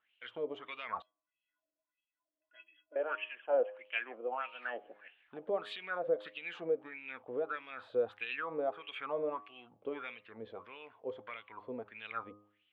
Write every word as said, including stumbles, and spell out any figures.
Ευχαριστούμε που είσαι κοντά μας. Καλησπέρα σε εσάς και καλή εβδομάδα να έχουμε. Λοιπόν, σήμερα θα ξεκινήσουμε την κουβέντα μας, Στέλιο, με αυτό το φαινόμενο που το είδαμε κι εμείς εδώ, όσοι παρακολουθούμε την ελλαδική